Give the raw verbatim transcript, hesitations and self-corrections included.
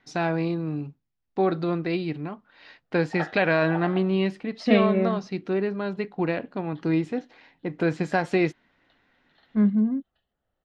saben por dónde ir, ¿no? Entonces, claro, dan una mini Sí, descripción, no, si tú eres más de curar, como tú dices, entonces haces ujú.